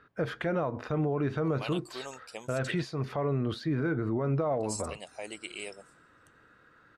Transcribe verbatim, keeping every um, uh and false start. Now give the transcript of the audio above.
Efk-aneɣ-d tamuɣli tamatut ɣef yisenfaren n usideg d wanda ɛawdeɣ.